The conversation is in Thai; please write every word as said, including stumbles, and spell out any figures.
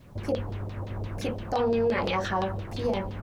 ผิดผิดตรงไหนอะคะพี่แอม